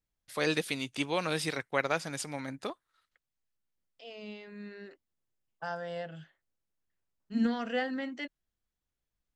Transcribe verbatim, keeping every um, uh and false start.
Fue el definitivo, no sé si recuerdas en ese momento. Em, a ver, no, realmente